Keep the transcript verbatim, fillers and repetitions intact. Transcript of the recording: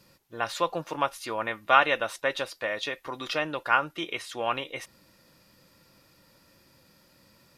La sua conformazione varia da specie a specie producendo canti e suoni estremamente